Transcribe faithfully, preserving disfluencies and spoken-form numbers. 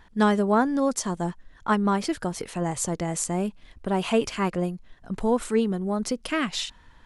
Neither one nor t'other. I might have got it for less, I dare say, but I hate haggling, and poor Freeman wanted cash.